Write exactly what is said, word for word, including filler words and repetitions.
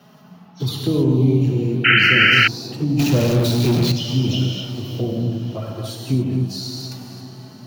The story usually presents two child-state genes performed by the students.